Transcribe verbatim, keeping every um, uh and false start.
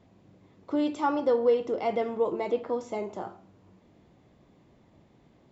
could you tell me the way to Adam Road Medical Centre